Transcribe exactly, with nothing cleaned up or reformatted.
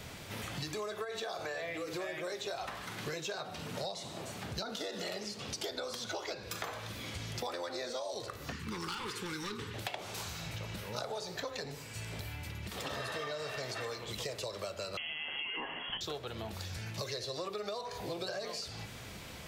You're doing a great job, man. You're doing a great job. Great job. Awesome. Young kid, man. This kid knows his cooking. twenty-one years old. When I was twenty-one, I wasn't cooking. I was doing other things, but we can't talk about that. Just a little bit of milk. Okay, so a little bit of milk, a little bit of eggs.